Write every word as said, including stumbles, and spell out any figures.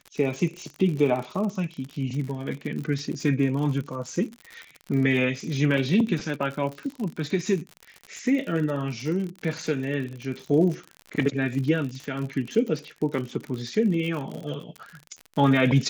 c'est assez typique de la France, hein, qui, qui vit bon, avec un peu ces, ces démons du passé. Mais j'imagine que ça va être encore plus compliqué, parce que c'est, c'est un enjeu personnel, je trouve, que de naviguer en différentes cultures, parce qu'il faut comme se positionner. On, on, on est habitué